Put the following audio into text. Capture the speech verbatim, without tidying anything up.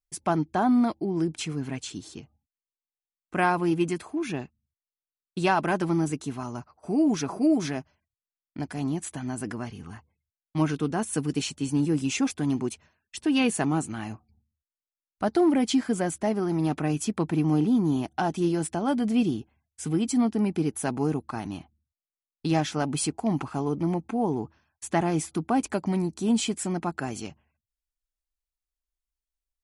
спонтанно улыбчивой врачихи. «Правый видит хуже?» Я обрадованно закивала. «Хуже, хуже!» Наконец-то она заговорила. Может, удастся вытащить из нее еще что-нибудь, что я и сама знаю. Потом врачиха заставила меня пройти по прямой линии от ее стола до двери с вытянутыми перед собой руками. Я шла босиком по холодному полу, стараясь ступать, как манекенщица на показе.